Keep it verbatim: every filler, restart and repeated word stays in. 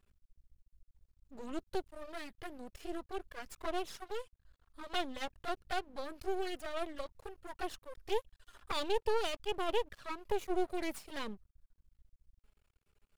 গুরুত্বপূর্ণ একটা নথির ওপর কাজ করার সময় আমার ল্যাপটপটা বন্ধ হয়ে যাওয়ার লক্ষণ প্রকাশ করতেই আমি তো একেবারে ঘামতে শুরু করেছিলাম।